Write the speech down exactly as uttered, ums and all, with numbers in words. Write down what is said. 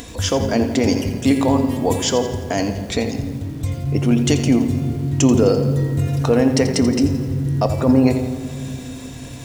workshop and training. Click on workshop and training. It will take you to the current activity, upcoming activity,